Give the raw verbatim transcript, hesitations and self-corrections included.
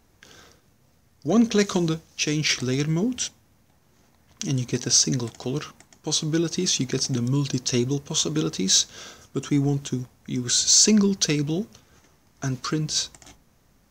One click on the change layer mode and you get the single color possibilities, you get the multi-table possibilities, but we want to use single table and print